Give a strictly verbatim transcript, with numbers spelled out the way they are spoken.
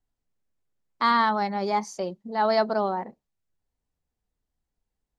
Ah, bueno, ya sé, la voy a probar.